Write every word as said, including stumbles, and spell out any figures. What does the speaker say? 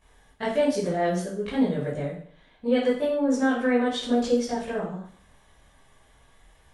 I fancied that I was the lieutenant over there, and yet the thing was not very much to my taste after all.